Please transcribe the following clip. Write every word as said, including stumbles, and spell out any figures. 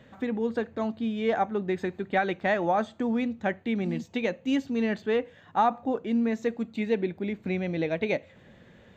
फिर बोल सकता हूँ कि ये आप लोग देख सकते हो क्या लिखा है, watch to win thirty minutes. ठीक है, तीस मिनट्स पे आपको इनमें से कुछ चीज़ें बिल्कुल ही फ्री में मिलेगा। ठीक है,